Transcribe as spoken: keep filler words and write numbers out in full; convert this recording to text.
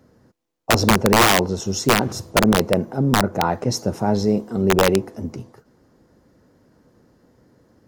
Els materials associats permeten emmarcar aquesta fase en l'ibèric antic.